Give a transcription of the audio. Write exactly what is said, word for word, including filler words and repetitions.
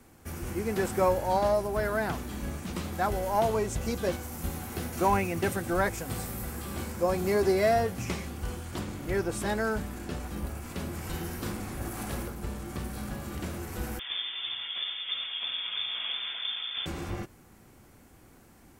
you can just go all the way around. That will always keep it going in different directions. Going near the edge, near the center.